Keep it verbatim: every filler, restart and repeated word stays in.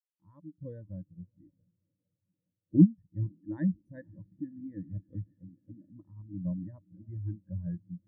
Abenteuerseite des Lebens. Und ihr habt gleichzeitig auch viel Nähe. Ihr habt euch im, im Arm genommen, ihr habt in die Hand gehalten.